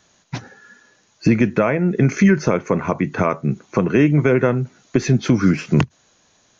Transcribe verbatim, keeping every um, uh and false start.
Sie gedeihen in Vielzahl von Habitaten, von Regenwäldern bis hin zu Wüsten.